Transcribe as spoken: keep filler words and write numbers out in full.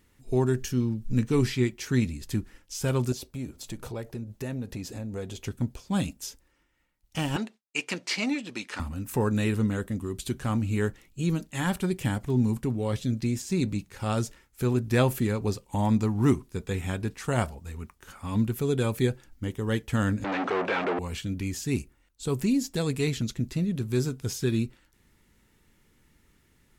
order to negotiate treaties, to settle disputes, to collect indemnities and register complaints. And it continued to be common for Native American groups to come here even after the capital moved to Washington, D C, because Philadelphia was on the route that they had to travel. They would come to Philadelphia, make a right turn, and then go down to Washington, D C. So these delegations continued to visit the city.